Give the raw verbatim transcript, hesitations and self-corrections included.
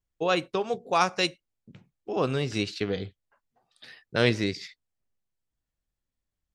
Pô, aí toma o quarto, aí. Pô, não existe, velho. Não existe.